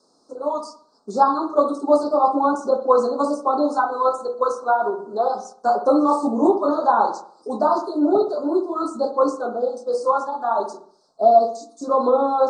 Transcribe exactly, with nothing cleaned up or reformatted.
minutos, já é um produto que você coloca um antes e depois ali, vocês podem usar meu antes e depois, claro, né? Tá no nosso grupo, né, Dade? O Dade tem muito, muito antes e depois também, de pessoas, né, Dade? É, tirou mancha,